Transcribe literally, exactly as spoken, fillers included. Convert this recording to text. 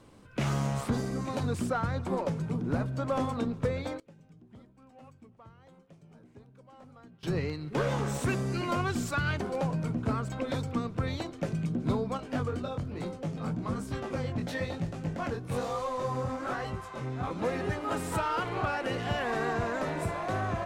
Sitting on the sidewalk, left alone in pain. People walk me by, I think about my Jane. Sitting on the sidewalk, cosplay is my brain. No one ever loved me like my sweet baby Jane. But it's alright, I'm waiting for somebody else.